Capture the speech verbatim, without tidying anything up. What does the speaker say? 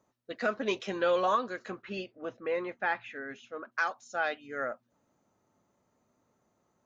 The company can no longer compete with manufacturers from outside Europe.